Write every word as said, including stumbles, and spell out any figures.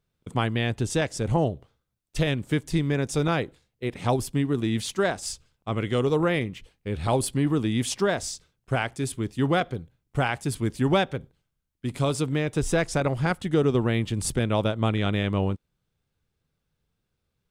with my Mantis X at home, ten, fifteen minutes a night. It helps me relieve stress. I'm going to go to the range. It helps me relieve stress. Practice with your weapon. Practice with your weapon. Because of Mantis X, I don't have to go to the range and spend all that money on ammo.